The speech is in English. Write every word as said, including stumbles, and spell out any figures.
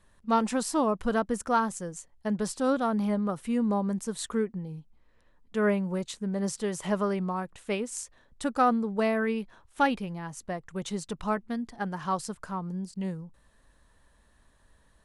Montresor put up his glasses and bestowed on him a few moments of scrutiny, during which the minister's heavily marked face took on the wary, fighting aspect which his department and the House of Commons knew.